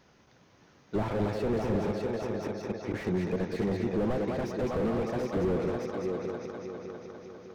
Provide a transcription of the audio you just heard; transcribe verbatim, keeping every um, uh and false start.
Las relaciones entre constituyen interacciones diplomáticas, económicas y otras.